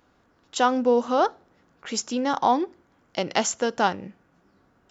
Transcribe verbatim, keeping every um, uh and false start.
Zhang Bohe Christina Ong and Esther Tan